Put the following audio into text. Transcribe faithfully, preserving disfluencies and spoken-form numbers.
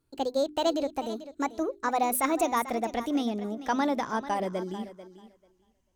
ಯಾಜಕರಿಗೆ ತೆರೆದಿರುತ್ತದೆ ಮತ್ತು ಅವರ ಸಹಜ ಗಾತ್ರದ ಪ್ರತಿಮೆಯನ್ನು ಕಮಲದ ಆಕಾರದಲ್ಲಿ